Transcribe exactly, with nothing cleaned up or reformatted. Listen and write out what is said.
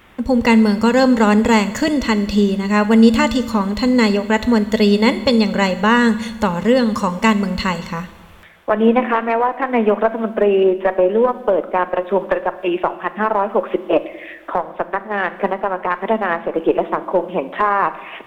ภูมิการเมืองก็เริ่มร้อนแรงขึ้นทันทีนะคะวันนี้ท่าทีของท่านนายกรัฐมนตรีนั้นเป็นอย่างไรบ้างต่อเรื่องของการเมืองไทยคะวันนี้นะคะแม้ว่าท่านนายกรัฐมนตรีจะไปร่วมเปิดการประชุมประจำปีสองพันห้าร้อยหกสิบเอ็ดของสำนักงานคณะกรรมการพัฒนาเศรษฐกิจและสังคมแห่งชาติ